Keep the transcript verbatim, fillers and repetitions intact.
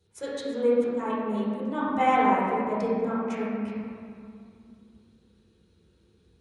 such as live like me, could not bear life if they did not drink.